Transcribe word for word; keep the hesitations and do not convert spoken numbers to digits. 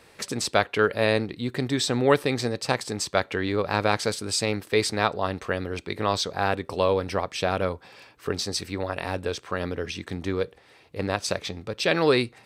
text inspector, and you can do some more things in the text inspector. You have access to the same face and outline parameters, but you can also add glow and drop shadow. For instance, if you want to add those parameters, you can do it in that section. But generally,